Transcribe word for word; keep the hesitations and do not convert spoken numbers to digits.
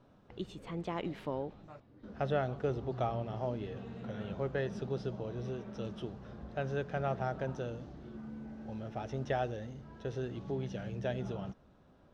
一起参加浴佛。他虽然个子不高，然后也可能也会被师姑师伯就是遮住，但是看到他跟着我们法亲家人，就是一步一脚印这样一直往